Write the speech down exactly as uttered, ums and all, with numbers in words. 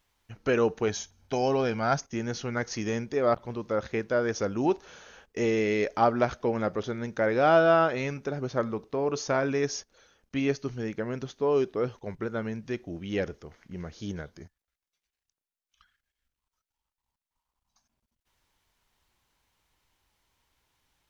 pero pues todo lo demás, tienes un accidente, vas con tu tarjeta de salud, eh, hablas con la persona encargada, entras, ves al doctor, sales, pides tus medicamentos, todo y todo es completamente cubierto, imagínate.